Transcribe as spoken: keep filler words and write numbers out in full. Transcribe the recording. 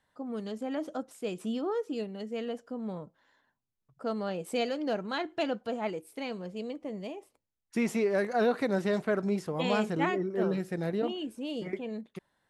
como unos celos obsesivos y unos celos como, como de celos normal, pero pues al extremo, ¿sí me entendés? Sí, sí, al- algo que no sea enfermizo. Vamos a hacer el, el- el Exacto. escenario Sí, sí, que, que, n-